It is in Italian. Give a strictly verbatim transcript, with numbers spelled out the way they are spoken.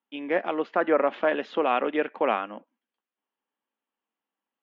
allo stadio Raffaele Solaro di Ercolano.